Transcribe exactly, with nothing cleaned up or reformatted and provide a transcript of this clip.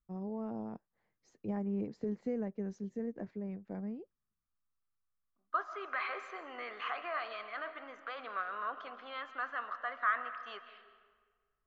فهو س- يعني سلسلة كده، سلسلة أفلام، فاهماني؟ بصي، بحس ان الحاجة، يعني انا بالنسبة لي م- ممكن في ناس مثلا مختلفة عني كتير.